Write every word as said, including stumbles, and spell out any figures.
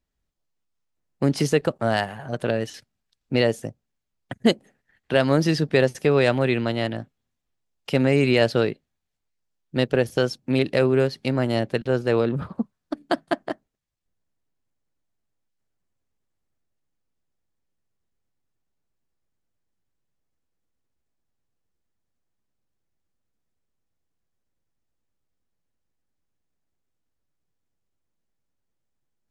Un chiste co- Ah, otra vez. Mira este. Ramón, si supieras que voy a morir mañana, ¿qué me dirías hoy? ¿Me prestas mil euros y mañana te los devuelvo?